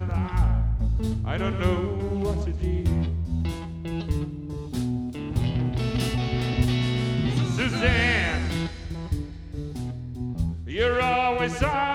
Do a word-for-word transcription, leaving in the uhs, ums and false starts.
I don't know what to do. Suzanne, you're always on.